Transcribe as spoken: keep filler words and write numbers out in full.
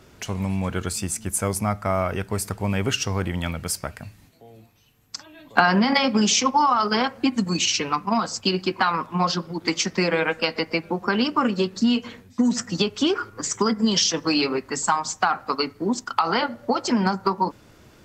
в Чорному морі російській, це ознака якогось такого найвищого рівня небезпеки? Не найвищого, але підвищеного, оскільки там може бути чотири ракети типу «Калібр», які, пуск яких складніше виявити, сам стартовий пуск, але потім наздогонити.